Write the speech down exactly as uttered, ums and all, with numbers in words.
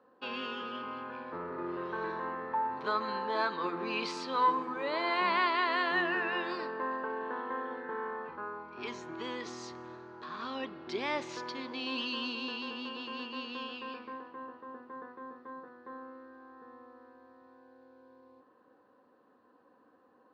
The memory so rare. Is this our destiny?